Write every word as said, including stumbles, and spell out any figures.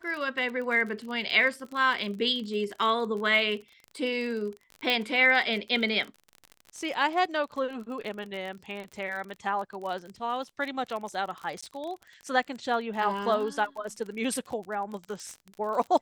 screw up everywhere between Air Supply and Bee Gees all the way to Pantera and Eminem. See, I had no clue who Eminem, Pantera, Metallica was until I was pretty much almost out of high school. So that can tell you how uh, close I was to the musical realm of this world.